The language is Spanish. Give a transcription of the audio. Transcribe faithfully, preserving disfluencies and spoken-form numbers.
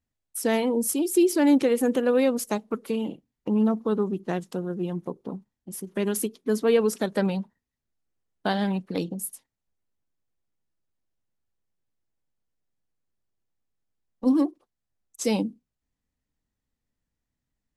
Suen- sí, sí, suena interesante. Lo voy a buscar porque no puedo ubicar todavía un poco eso, pero sí, los voy a buscar también para mi playlist. Ujú, sí,